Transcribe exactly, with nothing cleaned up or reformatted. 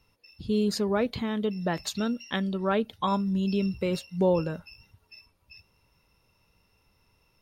He is a right-handed batsman and the right-arm medium-pace bowler.